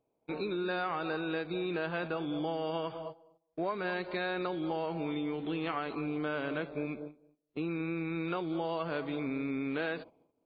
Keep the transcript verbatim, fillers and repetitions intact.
إلا على الذين هدى الله وما كان الله ليضيع إيمانكم إن الله بالناس